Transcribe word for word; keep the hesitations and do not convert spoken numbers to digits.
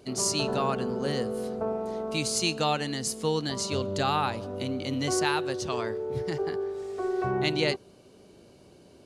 and see God and live. If you see God in his fullness, you'll die in, in this avatar. And yet,